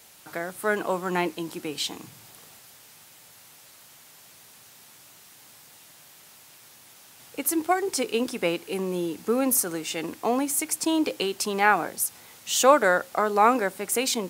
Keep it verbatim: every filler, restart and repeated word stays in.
for an overnight incubation. It's important to incubate in the Bouin solution only sixteen to eighteen hours. Shorter or longer fixation